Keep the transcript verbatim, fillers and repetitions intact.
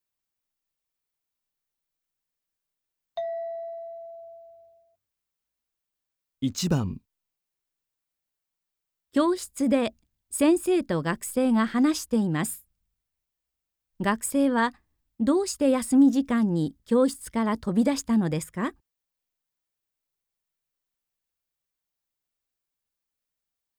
いちばん、教室で先生と学生が話しています。学生はどうして休み時間に教室から飛び出したのですか？